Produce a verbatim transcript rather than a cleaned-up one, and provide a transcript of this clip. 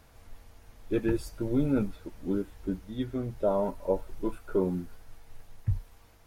It is twinned with the Devon town of Uffculme.